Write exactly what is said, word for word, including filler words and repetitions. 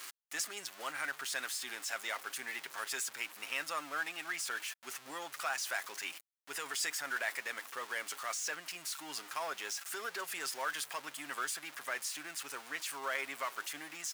This means one hundred percent of students have the opportunity to participate in hands-on learning and research with world-class faculty. With over six hundred academic programs across seventeen schools and colleges, Philadelphia's largest public university provides students with a rich variety of opportunities